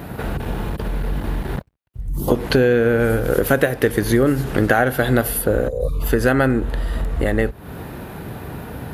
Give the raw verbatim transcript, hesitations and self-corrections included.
كنت آه، فاتح التلفزيون. انت عارف احنا في في زمن يعني